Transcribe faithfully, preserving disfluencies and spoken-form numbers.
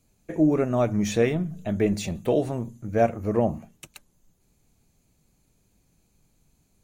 Oere nei it museum en binne tsjin tolven wer werom.